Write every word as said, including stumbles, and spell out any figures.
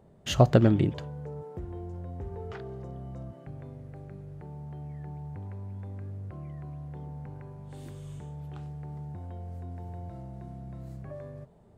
Shot abbiamo vinto.